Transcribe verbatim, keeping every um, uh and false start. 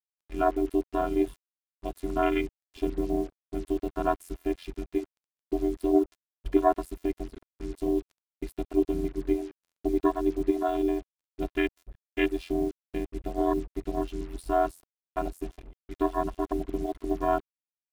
אלא באמצעות תהליך רציונלי של בירור, באמצעות הטלת ספק שיטתי, ובאמצעות פתירת הספק הזה, באמצעות הסתכלות על ניגודים, ומתוך הניגודים האלה לתת איזשהו פתרון, פתרון שמבוסס על השכל. מתוך ההנחות המוקדמות כמובן